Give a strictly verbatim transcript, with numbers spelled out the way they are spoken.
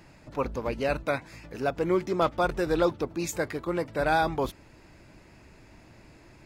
Puerto Vallarta. Es la penúltima parte de la autopista que conectará ambos